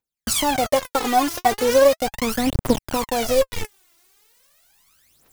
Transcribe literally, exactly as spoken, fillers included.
La question de performance a toujours été présente pour proposer